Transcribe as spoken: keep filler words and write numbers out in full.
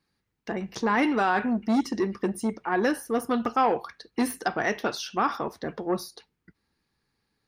Dein Kleinwagen bietet im Prinzip alles, was man braucht, ist aber etwas schwach auf der Brust.